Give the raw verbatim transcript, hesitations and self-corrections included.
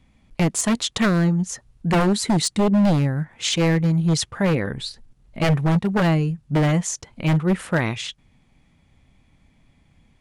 At such times those who stood near shared in his prayers, and went away blessed and refreshed.